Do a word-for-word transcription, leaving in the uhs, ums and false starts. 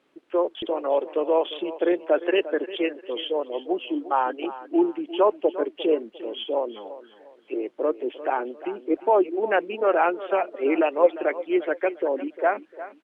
sono ortodossi, trentatré per cento sono musulmani, un diciotto per cento sono eh, protestanti e poi una minoranza è la nostra Chiesa Cattolica